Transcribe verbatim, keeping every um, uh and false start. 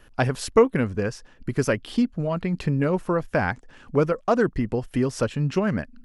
I have spoken of this because I keep wanting to know for a fact whether other people feel such enjoyment.